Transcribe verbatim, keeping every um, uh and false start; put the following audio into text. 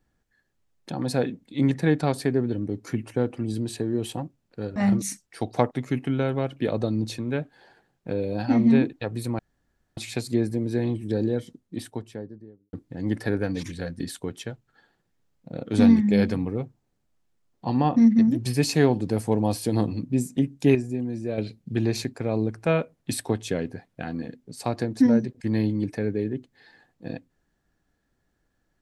Ya mesela İngiltere'yi tavsiye edebilirim. Böyle kültürel turizmi seviyorsan. e, Hem Evet. çok farklı kültürler var bir adanın içinde. e, Hı Hem hı. de ya bizim açıkçası gezdiğimiz en güzel yer İskoçya'ydı diyebilirim. Yani İngiltere'den de güzeldi İskoçya. E, Özellikle Hmm. Edinburgh. Ama Hı hı. e, bize şey oldu deformasyonun. Biz ilk gezdiğimiz yer Birleşik Krallık'ta İskoçya'ydı. Yani Hı. Southampton'daydık, Güney İngiltere'deydik. E,